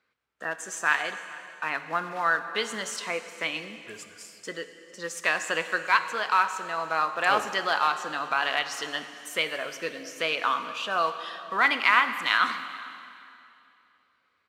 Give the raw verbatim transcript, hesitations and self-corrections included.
That's aside. I have one more business type thing business. To, di- to discuss that I forgot to let Austin know about, but I also oh. did let Austin know about it. I just didn't say that I was going to say it on the show. We're running ads now.